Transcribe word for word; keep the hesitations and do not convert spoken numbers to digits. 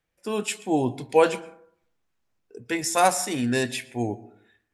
Tu, tipo, tu pode pensar assim, né? Tipo.